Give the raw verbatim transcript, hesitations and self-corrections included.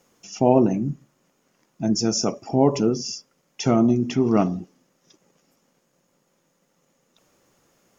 falling and their supporters turning to run.